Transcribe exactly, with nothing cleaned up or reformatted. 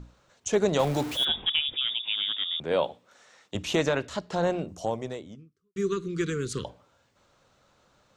최근 영국 피해자인데요. 이 피해자를 탓하는 범인의 인터뷰가 공개되면서